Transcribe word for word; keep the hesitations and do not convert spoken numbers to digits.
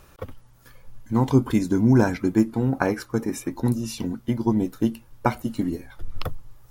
Une entreprise de moulage de béton a exploité ces conditions hygrométriques particulières.